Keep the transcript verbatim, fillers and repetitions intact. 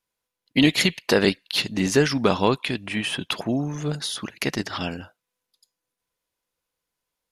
Une crypte avec des ajouts baroques du se trouve sous la cathédrale.